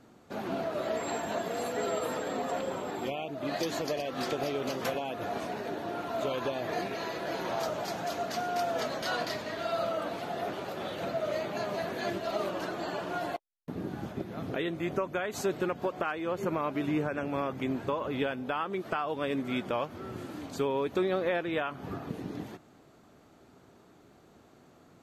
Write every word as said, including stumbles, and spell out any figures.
Yan, dito sa Balad, dito tayo ng Balad, Jeddah. Ayan dito guys, ito na po tayo sa mga bilihan ng mga ginto. Ayan, daming tao ngayon dito. So, ito yung area.